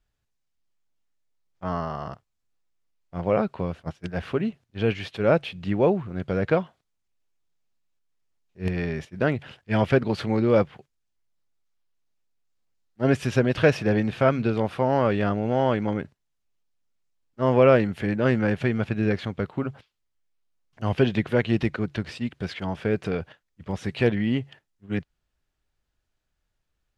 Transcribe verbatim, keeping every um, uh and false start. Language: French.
Enfin, enfin, voilà quoi, enfin, c'est de la folie. Déjà juste là, tu te dis waouh, on n'est pas d'accord? Et c'est dingue. Et en fait, grosso modo, ap- non mais c'est sa maîtresse, il avait une femme, deux enfants, euh, il y a un moment, il m'en met. Non voilà, il me fait. Non, il m'avait fait, il m'a fait des actions pas cool. Et en fait, j'ai découvert qu'il était co- toxique parce qu'en fait, euh, il pensait qu'à lui. Il voulait